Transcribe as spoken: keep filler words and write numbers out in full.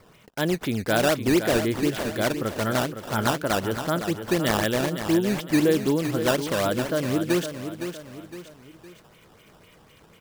आनी चिंकारा बेकायदेशीर शिकार प्रकरणांत खानाक राजस्थान उच्च न्यायालयान चोवीस जुलय दोन हजार सोळा दिसा निर्दोश